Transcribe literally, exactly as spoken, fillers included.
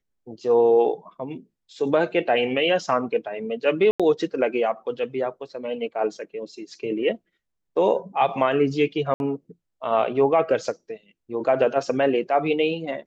जो हम सुबह के टाइम में या शाम के टाइम में जब भी वो उचित लगे आपको, जब भी आपको समय निकाल सके उस चीज के लिए, तो आप मान लीजिए कि हम अ, योगा कर सकते हैं। योगा ज्यादा समय लेता भी नहीं है,